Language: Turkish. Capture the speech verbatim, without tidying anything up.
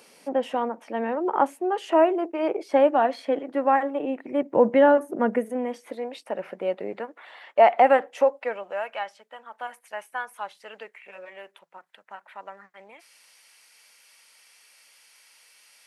Ben de şu an hatırlamıyorum ama aslında şöyle bir şey var, Shelley Duvall'le ilgili o biraz magazinleştirilmiş tarafı diye duydum. Ya, evet, çok yoruluyor gerçekten hatta stresten saçları dökülüyor böyle topak topak falan hani.